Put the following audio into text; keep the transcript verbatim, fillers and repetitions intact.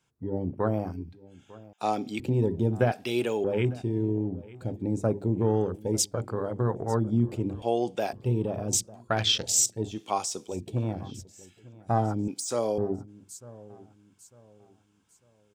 your own brand, um, you can either give that data away to companies like Google or Facebook or whatever, or you can hold that data as precious as you possibly can. Um, so